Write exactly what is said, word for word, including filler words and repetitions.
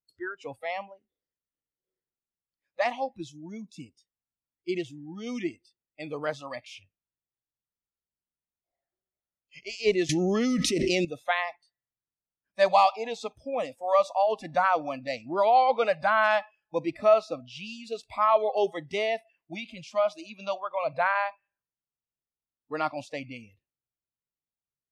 spiritual family, that hope is rooted. It is rooted in the resurrection. It is rooted in the fact that while it is appointed for us all to die one day, we're all going to die, but because of Jesus' power over death, we can trust that even though we're going to die, we're not going to stay dead.